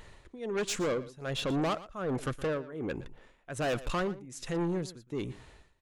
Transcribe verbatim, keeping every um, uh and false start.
me in rich robes, and I shall not pine for fair raiment, as I have pined these ten years with thee.